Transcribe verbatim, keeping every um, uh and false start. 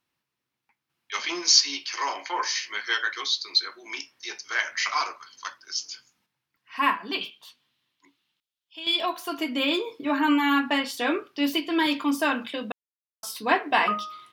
Jag finns i Kramfors med Höga Kusten, så jag bor mitt i ett världsarv faktiskt. Härligt! Hej också till dig, Johanna Bergström. Du sitter med i koncernklubben Swedbank.